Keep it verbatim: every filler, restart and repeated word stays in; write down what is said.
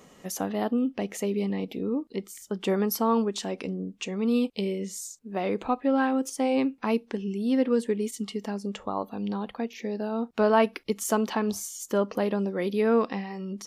Besser werden by Xavier Naidoo. It's a German song which like in Germany is very popular, I would say. I believe it was released in two thousand twelve. I'm not quite sure though. But like it's sometimes still played on the radio and